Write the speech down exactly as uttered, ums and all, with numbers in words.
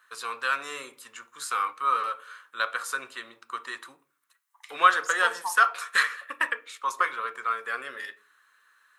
Vas-y, en dernier, qui du coup, c'est un peu euh, la personne qui est mise de côté et tout. Au moins, j'ai pas eu à vivre ça. Je pense pas que j'aurais été dans les derniers, mais